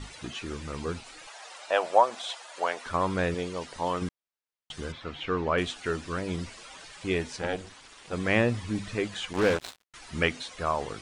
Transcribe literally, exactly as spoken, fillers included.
that she remembered. And once, when commenting upon the business of Sir Leicester Grange, he had said, "The man who takes risks makes dollars."